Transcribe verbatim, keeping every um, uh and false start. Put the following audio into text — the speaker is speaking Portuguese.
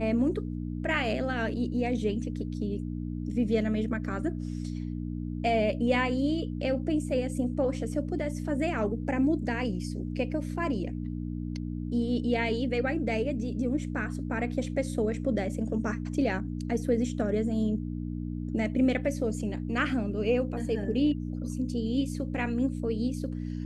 é, muito pra ela e, e a gente que, que vivia na mesma casa. É, e aí eu pensei assim, poxa, se eu pudesse fazer algo pra mudar isso, o que é que eu faria? E, e aí veio a ideia de, de um espaço para que as pessoas pudessem compartilhar as suas histórias em, né, primeira pessoa, assim, narrando. Eu passei uhum. por isso, eu senti isso, pra mim foi isso.